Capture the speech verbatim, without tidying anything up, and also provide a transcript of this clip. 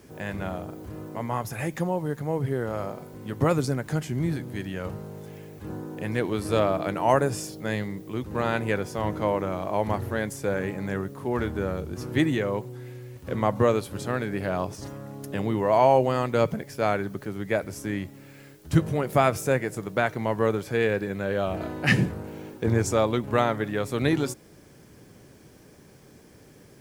And uh, my mom said, hey, come over here, come over here. Uh, your brother's in a country music video. And it was uh, an artist named Luke Bryan. He had a song called uh, All My Friends Say, and they recorded uh, this video at my brother's fraternity house. And we were all wound up and excited because we got to see two point five seconds of the back of my brother's head in a uh, in this uh, Luke Bryan video. So needless